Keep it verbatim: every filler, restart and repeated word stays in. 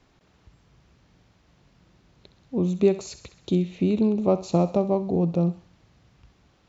узбекский фильм двадцатого года